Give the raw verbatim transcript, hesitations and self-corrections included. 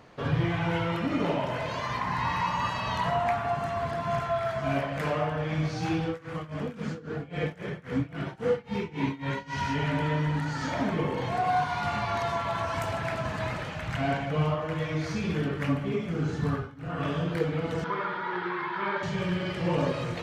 Senior from Gaithersburg, Maryland,